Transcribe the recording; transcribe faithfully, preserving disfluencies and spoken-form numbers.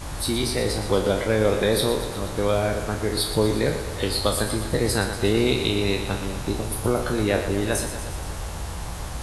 Sí, se desenvuelve alrededor de eso, no te voy a dar mayor spoiler, es bastante interesante, eh, también digamos por la calidad de las